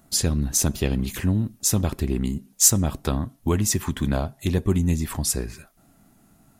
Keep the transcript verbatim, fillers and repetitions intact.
concerne Saint-Pierre-et-Miquelon, Saint-Barthélemy, Saint-Martin, Wallis-et-Futuna et la Polynésie française.